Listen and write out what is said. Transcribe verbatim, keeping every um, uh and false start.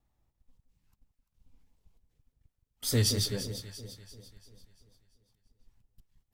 Sì, sì, sì.